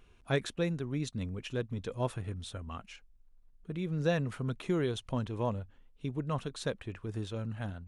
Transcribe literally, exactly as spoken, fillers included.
I explained the reasoning which led me to offer him so much, but even then, from a curious point of honour, he would not accept it with his own hand.